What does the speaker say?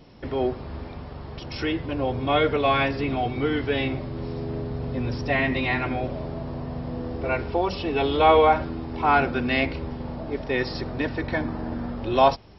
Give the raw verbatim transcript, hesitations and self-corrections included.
to treatment or mobilizing or moving in the standing animal, but unfortunately the lower part of the neck, if there's significant loss